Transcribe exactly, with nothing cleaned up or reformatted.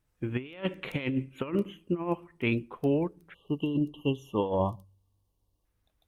Wer kennt sonst noch den Code für den Tresor?